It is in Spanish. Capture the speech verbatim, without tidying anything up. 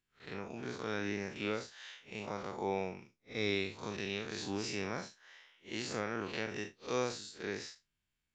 Yo en cuanto a eh, contenido que sube y demás, y ellos se van a bloquear de todas sus redes.